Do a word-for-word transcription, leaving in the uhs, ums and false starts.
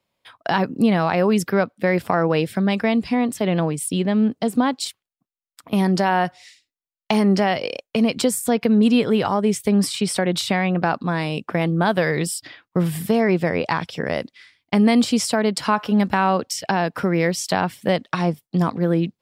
I, you know, I always grew up very far away from my grandparents. I didn't always see them as much. And, uh, and, uh, and it just like immediately all these things she started sharing about my grandmothers were very, very accurate. And then she started talking about uh, career stuff that I've not really